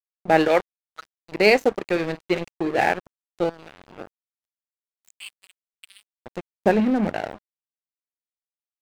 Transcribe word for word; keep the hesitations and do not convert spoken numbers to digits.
valor de ingreso, porque obviamente tienen que cuidar todo. Sales enamorado.